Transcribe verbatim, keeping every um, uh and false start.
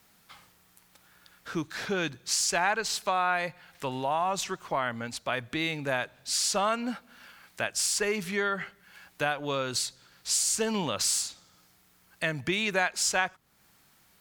who could satisfy the law's requirements by being that son, that savior that was sinless, and be that sacrifice.